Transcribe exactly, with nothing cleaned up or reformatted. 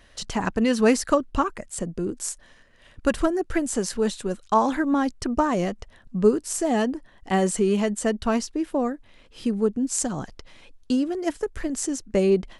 "To tap in his waistcoat pocket," said Boots. But when the princess wished with all her might to buy it, Boots said, as he had said twice before, he wouldn't sell it, even if the princess bade